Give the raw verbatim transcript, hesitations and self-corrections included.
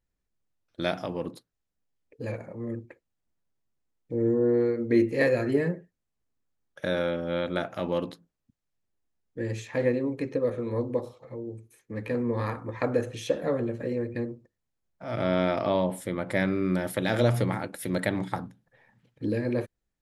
لا برضه. لا برضه. آه، بيتقعد عليها. آه لا برضه. مش حاجة دي ممكن تبقى في المطبخ أو في مكان مع- محدد في الشقة ولا في أي مكان؟ اه آه، في مكان، في الاغلب في, مع... في مكان محدد. في الأغلب